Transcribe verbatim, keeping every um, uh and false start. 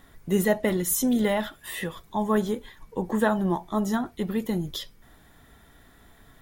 Des appels similaires furent envoyés aux gouvernements indien et britannique.